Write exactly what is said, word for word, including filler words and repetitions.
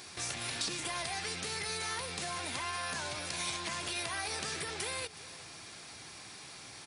She's got everything that I don't have. How can I ever compete?